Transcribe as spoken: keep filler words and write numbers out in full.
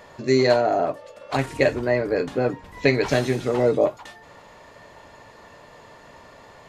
the uh, I forget the name of it, the thing that turns you into a robot.